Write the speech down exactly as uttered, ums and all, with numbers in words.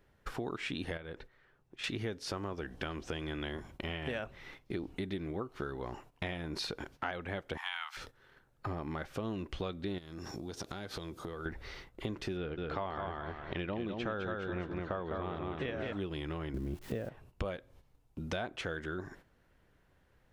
before she had it, she had some other dumb thing in there, and yeah. it it didn't work very well. And so I would have to have uh, my phone plugged in with an iPhone cord into the, the car, car, and it only, it only charged, charged whenever, whenever the car was on, which yeah. was really annoying to me. Yeah. But that charger